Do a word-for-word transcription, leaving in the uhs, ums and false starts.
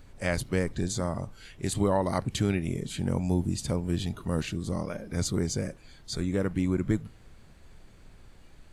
aspect is uh, it's where all the opportunity is, you know, movies, television, commercials, all that. That's where it's at. So you got to be with a big